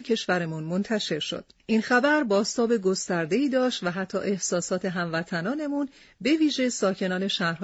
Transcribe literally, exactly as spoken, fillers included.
کشورمون منتشر شد. این خبر بازتاب گسترده‌ای داشت و حتی احساسات هموطنانمون به ویژه ساکنان شهرهای